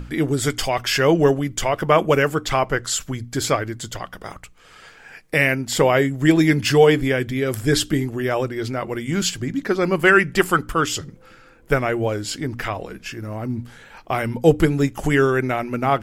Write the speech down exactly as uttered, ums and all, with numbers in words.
It was a talk show where we'd talk about whatever topics we decided to talk about. And so I really enjoy the idea of this being reality is not what it used to be, because I'm a very different person than I was in college. You know, I'm I'm openly queer and non-monogamous.